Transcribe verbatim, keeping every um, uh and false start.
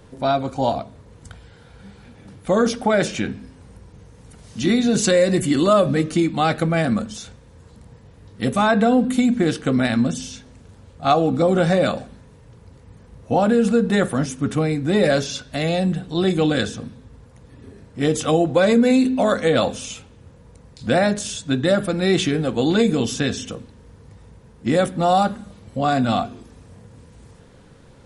Five o'clock. First question. Jesus said, if you love me, keep my commandments. If I don't keep his commandments, I will go to hell. What is the difference between this and legalism? It's obey me or else. That's the definition of a legal system. If not, why not?